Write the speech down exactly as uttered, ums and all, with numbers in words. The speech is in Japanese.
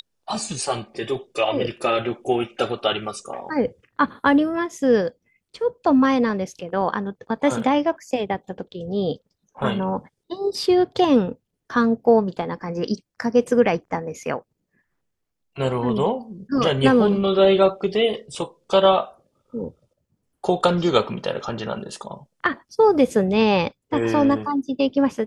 アスさんってどっかアはい。メリカ旅行行ったことありますか？はい。あ、あります。ちょっと前なんですけど、あの、私はい。大学生だった時に、はい。あの、研修兼観光みたいな感じでいっかげつぐらい行ったんですよ。なるなんほど。じゃあそう、なの、日本の大学でそっからそう交換留学みたいな感じなんですか？あ、そうですね。なんかそんなへえ。感じで行きました。